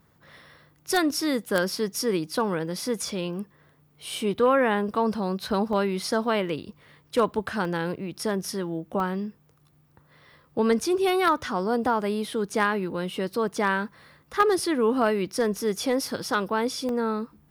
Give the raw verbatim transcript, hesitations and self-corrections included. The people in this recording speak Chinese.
政治则是治理众人的事情，许多人共同存活于社会里，就不可能与政治无关。我们今天要讨论到的艺术家与文学作家，他们是如何与政治牵扯上关系呢？